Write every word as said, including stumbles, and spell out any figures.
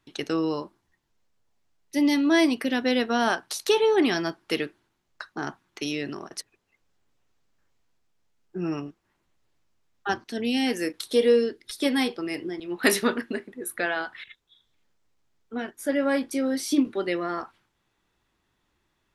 だけど、いちねんまえに比べれば聞けるようにはなってるかなっていうのはちょっと、うん。まあ、とりあえず聞ける、聞けないとね、何も始まらないですから、まあ、それは一応進歩では